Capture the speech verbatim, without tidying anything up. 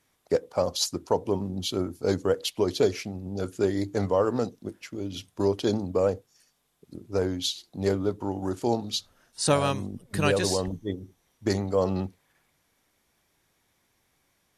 get past the problems of overexploitation of the environment, which was brought in by those neoliberal reforms. So, um, um can the I other just one being, being on